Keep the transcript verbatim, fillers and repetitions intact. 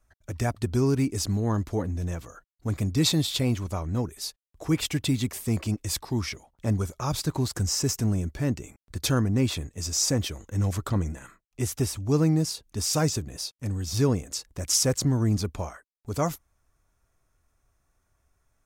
Adaptability is more important than ever. When conditions change without notice, quick strategic thinking is crucial. And with obstacles consistently impending, determination is essential in overcoming them. It's this willingness, decisiveness, and resilience that sets Marines apart. With our